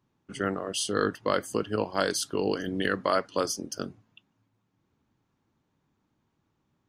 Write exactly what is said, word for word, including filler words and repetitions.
Children are served by Foothill High School in nearby Pleasanton.